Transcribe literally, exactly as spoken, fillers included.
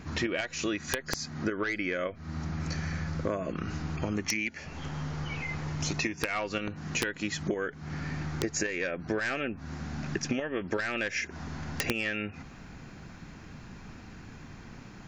to actually fix the radio um, on the Jeep. It's a two thousand Cherokee Sport. It's a uh, brown and it's more of a brownish tan